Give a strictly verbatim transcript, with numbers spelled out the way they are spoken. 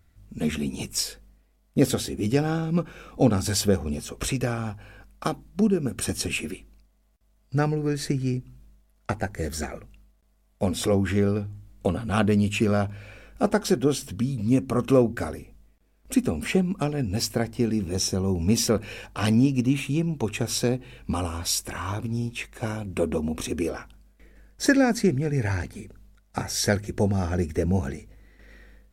nežli nic. Něco si vydělám, ona ze svého něco přidá a budeme přece živi. Namluvil si ji a také vzal. On sloužil, ona nádeničila a tak se dost bídně protloukali. Přitom všem ale nestratili veselou mysl, ani když jim po čase malá strávníčka do domu přibyla. Sedláci je měli rádi a selky pomáhali, kde mohli.